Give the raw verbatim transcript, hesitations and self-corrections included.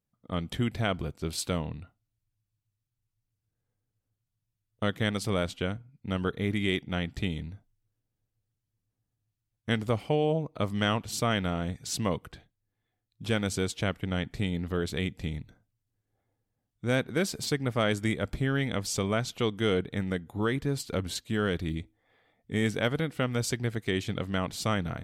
on two tablets of stone. Arcana Celestia, number eighty-eight nineteen. And the whole of Mount Sinai smoked. Genesis chapter nineteen, verse eighteen. That this signifies the appearing of celestial good in the greatest obscurity is evident from the signification of Mount Sinai.